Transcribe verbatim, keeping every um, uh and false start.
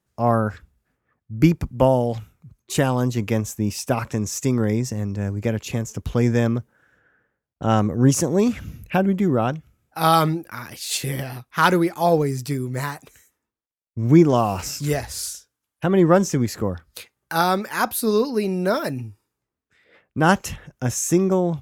our beep ball challenge against the Stockton Stingrays, and uh, we got a chance to play them um, recently. How did we do, Rod? Um, uh, yeah. How do we always do, Matt? We lost. Yes. How many runs did we score? Um, absolutely none. Not a single